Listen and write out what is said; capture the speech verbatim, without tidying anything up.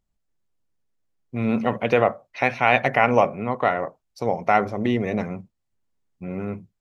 อืมอาจจะแบบคล้ายๆอาการหลอนมากกว่าแบบสมองตายเป็นซอมบี้เหมือนในหนังอืม